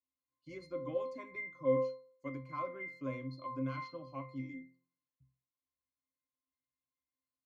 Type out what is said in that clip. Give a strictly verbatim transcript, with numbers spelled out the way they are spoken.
He is the goaltending coach for the Calgary Flames of the National Hockey League.